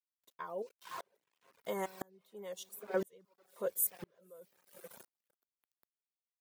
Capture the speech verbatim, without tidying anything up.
out. And, you know, she said I was able to put some emotion